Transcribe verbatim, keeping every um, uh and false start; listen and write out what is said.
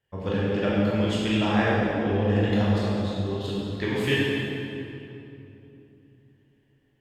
Pra poder tidak kamu bismillah ya, Allah udah nikah sama sama tersebut, tebu fit.